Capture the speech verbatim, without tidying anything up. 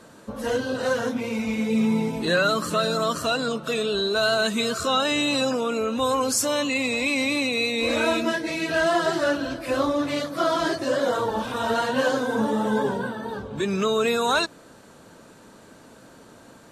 يا خير خلق الله خير المرسلين يا من إله الكون قد أوحى له بالنور وال